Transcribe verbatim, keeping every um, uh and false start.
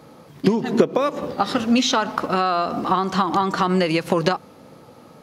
Դուք կպավ։ Ախր մի շարք անգամներ, երբ որ դա